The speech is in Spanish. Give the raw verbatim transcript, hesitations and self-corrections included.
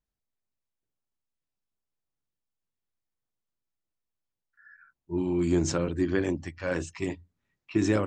Uy, un sabor diferente cada vez que, que se